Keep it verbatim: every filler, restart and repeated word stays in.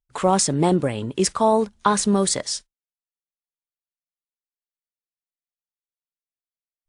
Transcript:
across a membrane is called osmosis.